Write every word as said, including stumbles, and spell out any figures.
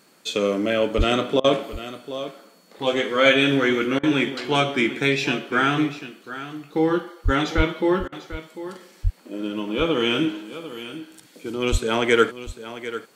So male banana plug, banana plug. Plug it right in where you would normally plug the patient ground cord, ground strap cord. And then on the other end, the other end, you'll notice the alligator, notice the alligator